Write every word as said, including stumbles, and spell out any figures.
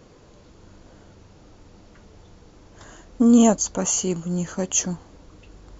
нет спасибо не хочу